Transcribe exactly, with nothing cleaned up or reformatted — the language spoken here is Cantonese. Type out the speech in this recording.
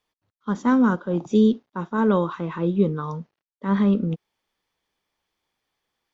學生話佢知百花路係喺元朗，但係唔